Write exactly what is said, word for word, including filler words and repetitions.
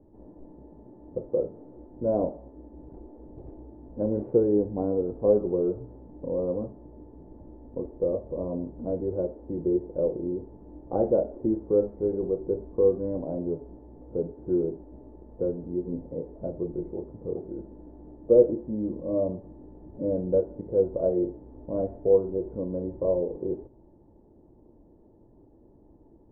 Now, I'm going to show you my other hardware or whatever, or stuff. Um, I do have Cubase L E. I got too frustrated with this program. I just said screw it. Started using Adobe Visual Composer. But if you, um, and that's because I, when I exported it to a MIDI file, it